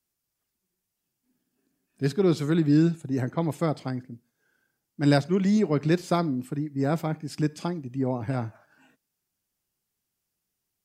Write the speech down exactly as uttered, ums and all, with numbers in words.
Det skal du selvfølgelig vide, fordi han kommer før trængslen. Men lad os nu lige rykke lidt sammen, fordi vi er faktisk lidt trængt i de år her.